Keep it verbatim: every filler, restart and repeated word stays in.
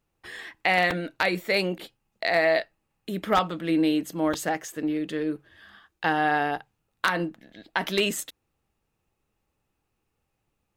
Um, I think uh, he probably needs more sex than you do. Uh, and at least